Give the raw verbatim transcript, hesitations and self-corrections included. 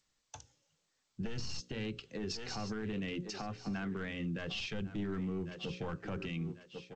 This steak is covered in a tough membrane that should be removed before cooking.